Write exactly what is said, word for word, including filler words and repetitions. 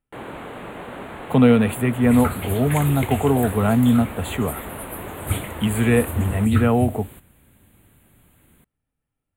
このようなヒゼキヤの傲慢な心をご覧になった主は、いずれ南ユダ王国